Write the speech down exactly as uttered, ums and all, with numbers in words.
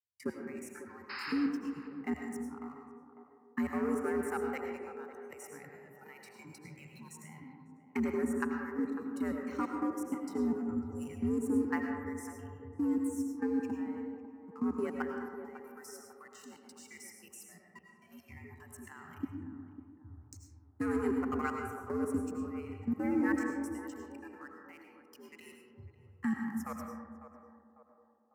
to embrace creativity as well. I always learn something new about a place where I live when I tune into Radiocast. And in this hour, we hope to help folks get to know the amazing biodiversity, plants, fungi, and all the abundant life we're so fortunate to share space with here in the Hudson Valley. Filling in for the world is always a joy and a very natural extension of the unorganized community. Uh, so